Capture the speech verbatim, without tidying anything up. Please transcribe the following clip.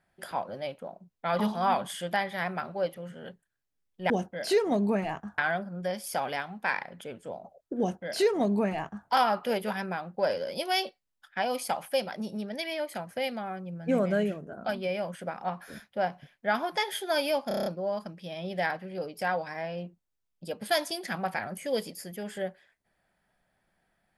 烤的那种，然后就很好吃，哦、但是还蛮贵，就是两人，哇，这么贵啊！两人可能得小两百这种。哇，这么贵啊！啊，对，就还蛮贵的，因为还有小费嘛。你你们那边有小费吗？你们那有的边有的，呃也有是吧？哦，对，然后但是呢，也有很很多很便宜的呀，就是有一家我还也不算经常吧，反正去过几次，就是